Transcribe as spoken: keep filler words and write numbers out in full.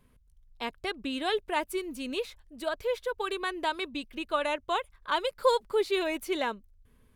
একটা বিরল প্রাচীন জিনিস যথেষ্ট পরিমাণ দামে বিক্রি করার পর আমি খুব খুশি হয়েছিলাম।